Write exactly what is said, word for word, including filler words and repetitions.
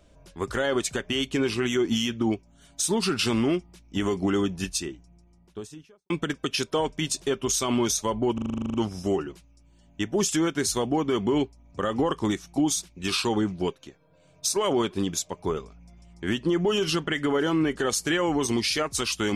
выкраивать копейки на жилье и еду, слушать жену и выгуливать детей, то сейчас он предпочитал пить эту самую свободу в волю. И пусть у этой свободы был прогорклый вкус дешевой водки, Славу это не беспокоило. Ведь не будет же приговоренный к расстрелу возмущаться, что ему